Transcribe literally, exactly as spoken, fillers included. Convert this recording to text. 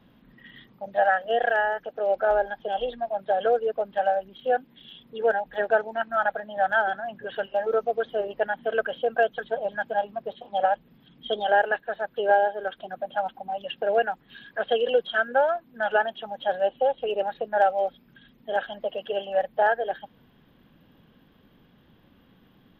contra la guerra que provocaba el nacionalismo, contra el odio, contra la división. Y bueno, creo que algunos no han aprendido nada, ¿no? Incluso el Día de Europa pues se dedican a hacer lo que siempre ha hecho el nacionalismo, que es señalar, señalar las casas privadas de los que no pensamos como ellos. Pero bueno, a seguir luchando, nos lo han hecho muchas veces, seguiremos siendo la voz de la gente que quiere libertad, de la gente